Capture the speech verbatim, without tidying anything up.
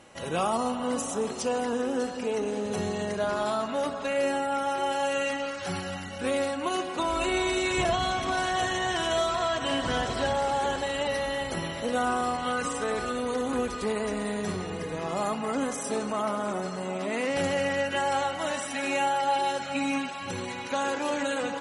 राम से चल के राम पे आए, प्रेम कोई हमें और न जाने, राम से रूठे राम से माने, राम सिया की करुण